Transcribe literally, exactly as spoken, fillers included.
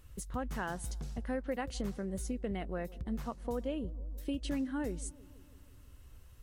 This podcast, a co-production from the Super Network and Pop four D, featuring hosts